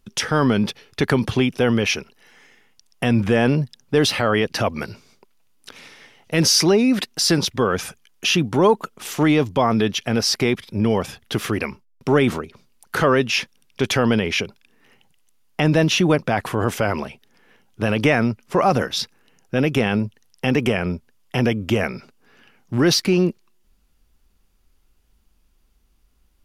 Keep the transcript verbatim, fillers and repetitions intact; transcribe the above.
determined to complete their mission. And then there's Harriet Tubman. Enslaved since birth, she broke free of bondage and escaped north to freedom. Bravery, courage, determination. And then she went back for her family. Then again for others. Then again and again and again. Risking